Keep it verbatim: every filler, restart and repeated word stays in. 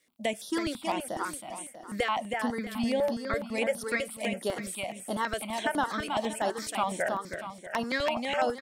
the healing, the healing process, process that, that can reveal our greatest strengths and gifts and have us come out on the other side stronger. stronger. I know, I know how